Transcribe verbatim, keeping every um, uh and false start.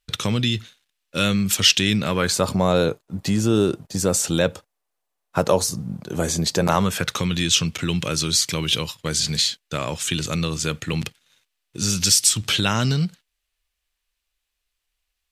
Comedy ähm, verstehen, aber ich sag mal, diese dieser Slap hat auch, weiß ich nicht, der Name Fat Comedy ist schon plump, also ist, glaube ich, auch, weiß ich nicht, da auch vieles andere sehr plump. Das zu planen,